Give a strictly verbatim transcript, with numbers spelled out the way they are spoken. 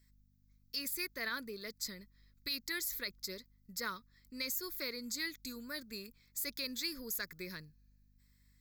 ਇਸੇ ਤਰ੍ਹਾਂ ਦੇ ਲੱਛਣ ਪੇਟਰਸ ਫ੍ਰੈਕਚਰ ਜਾਂ ਨੈਸੋਫੈਰਿੰਜਲ ਟਿਊਮਰ ਦੇ ਸੈਕੰਡਰੀ ਹੋ ਸਕਦੇ ਹਨ।